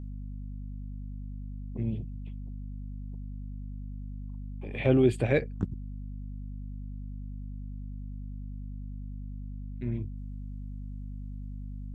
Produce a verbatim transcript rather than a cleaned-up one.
مم. حلو يستحق. مم.